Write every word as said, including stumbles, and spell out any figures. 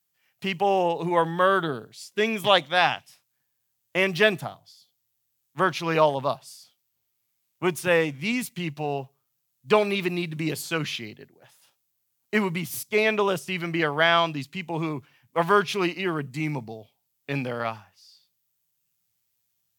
people who are murderers, things like that, and Gentiles, virtually all of us, would say these people don't even need to be associated with. It would be scandalous to even be around these people who are virtually irredeemable in their eyes.